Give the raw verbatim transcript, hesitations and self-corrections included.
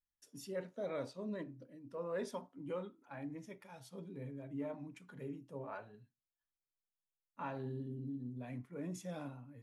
cierta razón en, en todo eso. Yo en ese caso le daría mucho crédito al, a la influencia